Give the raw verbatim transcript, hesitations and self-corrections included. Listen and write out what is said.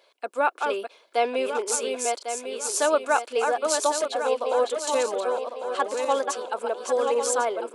Abruptly, their movement ceased, so abruptly that the stoppage of all the ordered turmoil had the quality of an appalling silence.